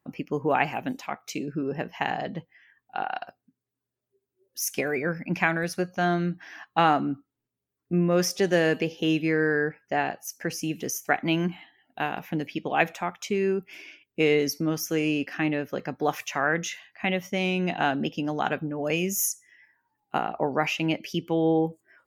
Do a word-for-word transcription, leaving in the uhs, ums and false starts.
people who I haven't talked to who have had uh, scarier encounters with them. Um, most of the behavior that's perceived as threatening uh, from the people I've talked to is mostly kind of like a bluff charge kind of thing, uh, making a lot of noise uh, or rushing at people,